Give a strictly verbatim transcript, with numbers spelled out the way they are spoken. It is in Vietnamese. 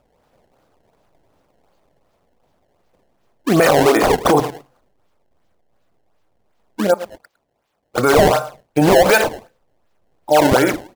mèo liều cột mèo ở đây đâu mà hình như biết con đấy